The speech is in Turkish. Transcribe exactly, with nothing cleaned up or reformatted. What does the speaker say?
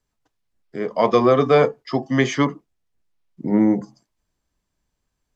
E, adaları da çok meşhur. Hmm,